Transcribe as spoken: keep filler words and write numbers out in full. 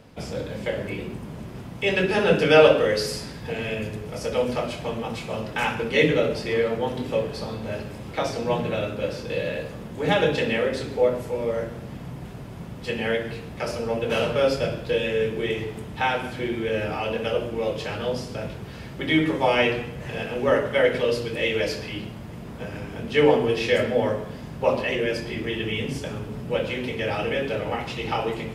fair deal. Independent developers, uh, as I don't touch upon much about app and game developers here, I want to focus on the custom ROM developers. Uh, we have a generic support for generic custom ROM developers that uh, we have through uh, our Developer World channels that we do provide uh, and work very close with A U S P. Uh, and Johan will share more what A U S P really means and what you can get out of it, and actually how we can